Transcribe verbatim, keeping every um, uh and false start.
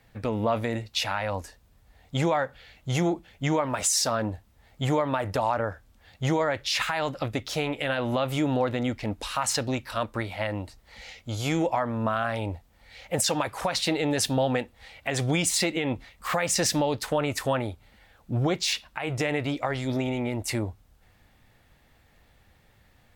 beloved child. You are, you, you are my son. You are my daughter. You are a child of the King, and I love you more than you can possibly comprehend. You are mine. And so my question in this moment, as we sit in crisis mode twenty twenty, which identity are you leaning into?